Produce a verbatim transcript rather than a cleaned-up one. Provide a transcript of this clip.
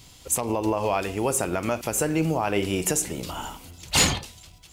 صلى الله عليه وسلم فسلموا عليه تسليما.